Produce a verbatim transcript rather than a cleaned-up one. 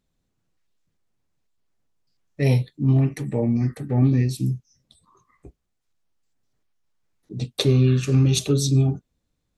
É, muito bom, muito bom mesmo. De queijo, um mistozinho.